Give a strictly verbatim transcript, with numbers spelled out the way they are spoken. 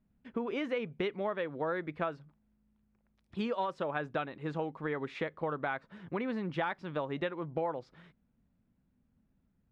who is a bit more of a worry because he also has done it his whole career with shit quarterbacks. When he was in Jacksonville, he did it with Bortles.